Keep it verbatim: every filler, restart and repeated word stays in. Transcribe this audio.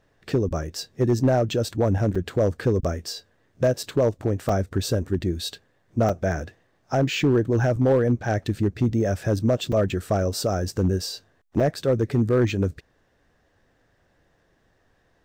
kilobytes. It is now just one hundred twelve kilobytes. That's twelve point five percent reduced. Not bad. I'm sure it will have more impact if your P D F has much larger file size than this. Next are the conversion of